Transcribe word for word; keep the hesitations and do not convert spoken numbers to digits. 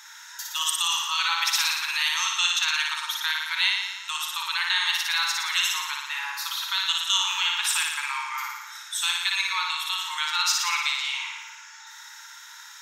दोस्तों अगर आप इस चैनल पर नए हो तो इस चैनल को सब्सक्राइब करें। दोस्तों बिना टाइम वेस्ट करे आज का वीडियो शुरू करते हैं। सबसे पहले दोस्तों हमको यहाँ पे स्वाइप करना होगा। स्वाइप करने के बाद दोस्तों थोड़ा सा स्क्रॉल कीजिए।